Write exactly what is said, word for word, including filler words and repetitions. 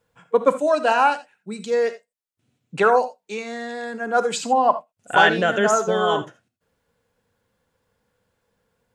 But before that, we get Geralt in another swamp. Another, another swamp.